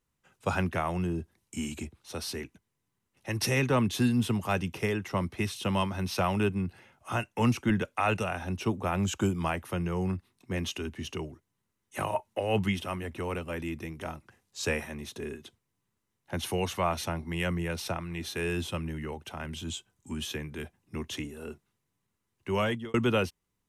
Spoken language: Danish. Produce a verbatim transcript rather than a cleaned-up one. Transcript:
for han gavnede ikke sig selv. Han talte om tiden som radikal trumpist, som om han savnede den, og han undskyldte aldrig, at han to gange skød Mike Vanone med en stødpistol. Jeg var overbevist om, jeg gjorde det rigtigt dengang, sagde han i stedet. Hans forsvar sank mere og mere sammen i sædet, som New York Times' udsendte noterede. Du har ikke hjulpet dig